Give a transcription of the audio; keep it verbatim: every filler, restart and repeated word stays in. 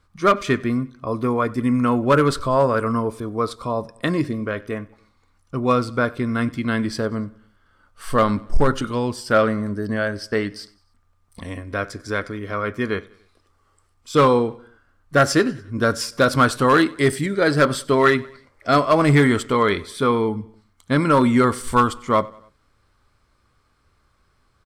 Dropshipping, although I didn't know what it was called, I don't know if it was called anything back then. It was back in nineteen ninety-seven from Portugal selling in the United States. And that's exactly how I did it. So that's it. That's that's my story. If you guys have a story, I, I want to hear your story. So let me know your first drop